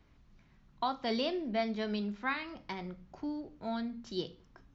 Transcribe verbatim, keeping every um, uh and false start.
Arthur Lim Benjamin Frank and Khoo Oon Teik